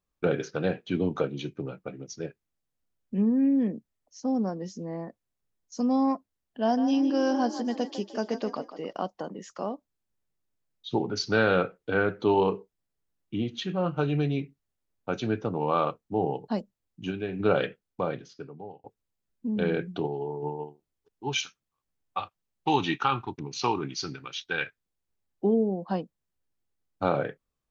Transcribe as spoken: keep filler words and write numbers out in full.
ぐらいですかね。じゅうごふんからにじゅっぷんがかかりますね。うーん、そうなんですね。その、ランニング始めたきっかけとかってあったんですか？そうですね。えっと、一番初めに始めたのは、もはい。うじゅうねんぐらい前ですけども、えっうん。と、どうしたあ、当時韓国のソウルに住んでまして、おー、はい。はい。